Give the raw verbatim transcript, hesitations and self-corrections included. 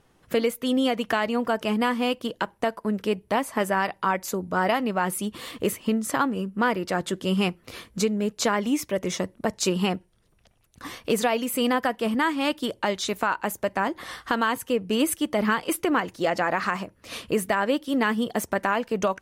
फिलिस्तीनी अधिकारियों का कहना है कि अब तक उनके दस हजार आठ सौ बारह निवासी इस हिंसा में मारे जा चुके हैं, जिनमें चालीस प्रतिशत बच्चे हैं। इजरायली सेना का कहना है कि अल शिफा अस्पताल हमास के बेस की तरह इस्तेमाल किया जा रहा है। इस दावे की ना ही अस्पताल के डॉक्टर